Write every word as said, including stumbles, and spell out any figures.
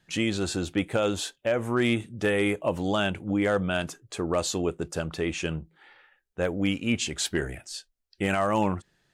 Jesus is because every day of Lent we are meant to wrestle with the temptation that we each experience in our own